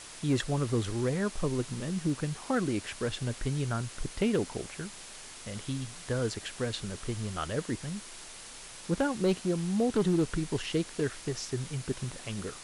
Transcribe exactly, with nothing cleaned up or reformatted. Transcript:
He is one of those rare public men who can hardly express an opinion on potato culture, and he does express an opinion on everything, without making a multitude of people shake their fists in impotent anger.